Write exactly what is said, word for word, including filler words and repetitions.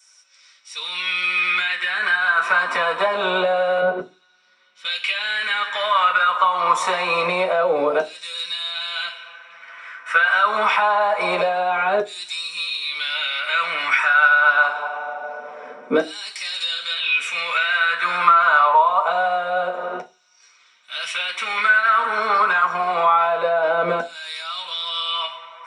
ثم دنا فتدلى فكان قاب قوسين أو أدنى فأوحى إلى عبده ما أوحى ما كذب الفؤاد ما رأى أفتمارونه على ما